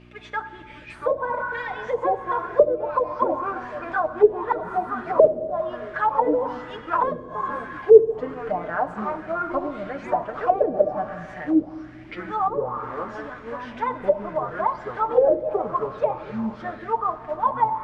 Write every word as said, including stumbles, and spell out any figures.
być taki super fajny zestaw wybuchowy. To wygląda i kapelusz i kapelusz. Czyli teraz powinieneś zacząć oglądać na ten cel. No, jak oszczędzę połowę, to mi rodzice powiedzieli, że drugą połowę